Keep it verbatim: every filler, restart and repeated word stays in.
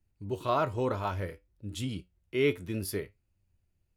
بخار ہو رہا ہے، جی ایک دن سے۔